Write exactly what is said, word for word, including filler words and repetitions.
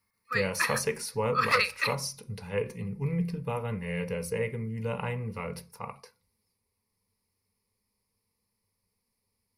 Der Sussex Wildlife Trust unterhält in unmittelbarer Nähe der Sägemühle einen Waldpfad.